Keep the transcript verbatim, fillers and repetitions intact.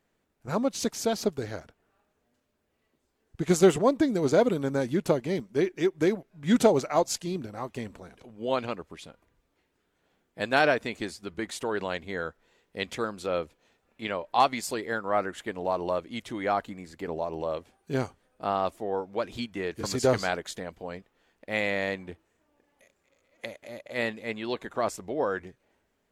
And how much success have they had? Because there's one thing that was evident in that Utah game. They, it, they Utah was out-schemed and out-game planned. one hundred percent. And that, I think, is the big storyline here in terms of, you know, obviously Aaron Roderick's getting a lot of love. I Tuiaki needs to get a lot of love yeah. uh, for what he did yes, from a schematic does. standpoint. And, and, and you look across the board,